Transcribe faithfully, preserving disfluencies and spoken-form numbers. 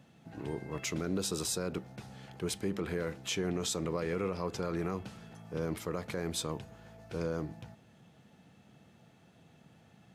were tremendous. As I said, there was people here cheering us on the way out of the hotel, you know, um, for that game. So. Um,